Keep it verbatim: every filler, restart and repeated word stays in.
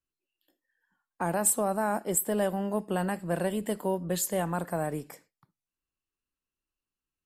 Arazoa da ez dela egongo planak berregiteko beste hamarkadarik.